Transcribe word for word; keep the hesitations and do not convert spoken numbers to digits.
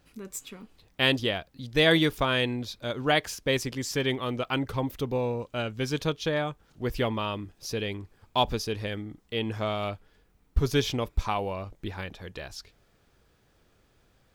That's true. And yeah, there you find uh, Rex basically sitting on the uncomfortable uh, visitor chair with your mom sitting opposite him in her position of power behind her desk.